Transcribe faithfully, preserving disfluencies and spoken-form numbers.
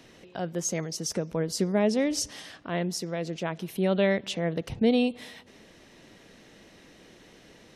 of the San Francisco Board of Supervisors. I am Supervisor Jackie Fielder, chair of the committee.